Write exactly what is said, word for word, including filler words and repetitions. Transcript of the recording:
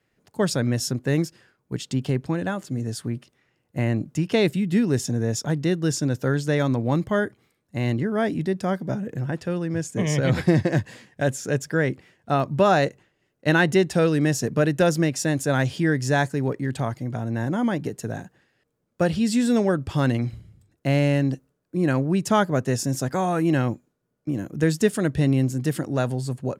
Of course, I missed some things, which D K pointed out to me this week. And D K, if you do listen to this, I did listen to Thursday on the one part, and you're right, you did talk about it, and I totally missed it. So that's that's great. Uh, but, and I did totally miss it, but it does make sense, and I hear exactly what you're talking about in that, and I might get to that. But he's using the word punning, and, you know, we talk about this, and it's like, oh, you know, you know, there's different opinions and different levels of what